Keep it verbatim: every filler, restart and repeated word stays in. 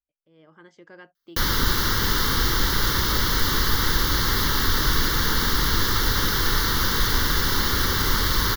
えー、お話を伺っていきます。